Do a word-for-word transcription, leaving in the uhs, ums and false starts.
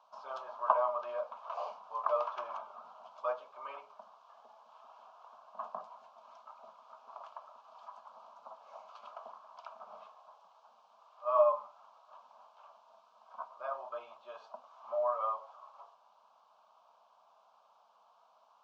So if we're done with it, we'll go to Budget Committee. Um, that will be just more of